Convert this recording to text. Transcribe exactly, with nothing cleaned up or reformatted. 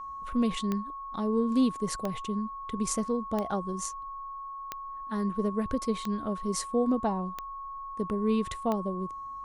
permission, I will leave this question to be settled by others." And with a repetition of his former bow, the bereaved father withdrew.